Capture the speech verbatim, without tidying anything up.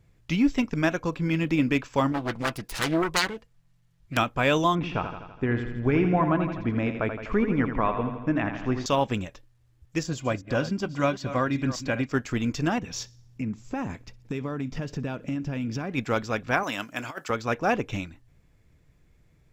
Do you think the medical community and Big Pharma would want to tell you about it? Not by a long shot. There's way more money to be made by treating your problem than actually solving it. This is why dozens of drugs have already been studied for treating tinnitus. In fact, they've already tested out anti-anxiety drugs like Valium and heart drugs like lidocaine.